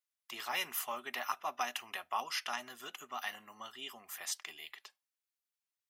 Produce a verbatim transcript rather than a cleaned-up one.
Die Reihenfolge der Abarbeitung der Bausteine wird über eine Nummerierung festgelegt.